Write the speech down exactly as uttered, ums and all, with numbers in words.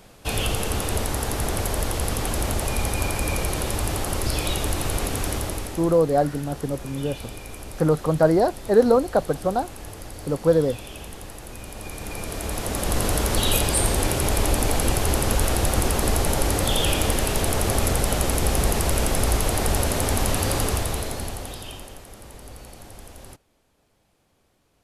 Futuro de alguien más en otro universo. ¿Se los contarías? Eres la única persona que lo puede ver.